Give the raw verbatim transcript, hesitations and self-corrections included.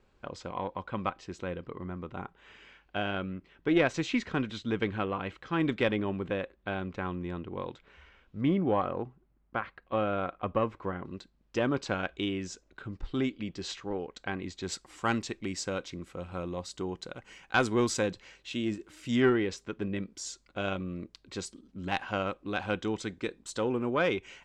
Elsa. I'll, I'll come back to this later, but remember that. Um, but yeah, so she's kind of just living her life, kind of getting on with it um, down in the underworld. Meanwhile, back uh, above ground, Demeter is completely distraught and is just frantically searching for her lost daughter. As Will said, she is furious that the nymphs um, just let her let her daughter get stolen away,